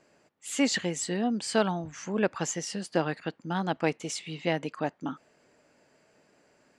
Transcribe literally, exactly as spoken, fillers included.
Si je résume, selon vous, le processus de recrutement n'a pas été suivi adéquatement.